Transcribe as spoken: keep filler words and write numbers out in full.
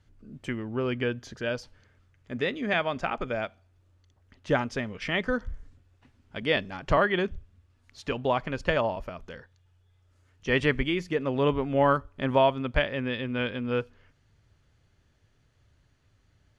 to a really good success. And then you have on top of that John Samuel Shanker. Again, not targeted. Still blocking his tail off out there. J J McGee's getting a little bit more involved in the in the in the in the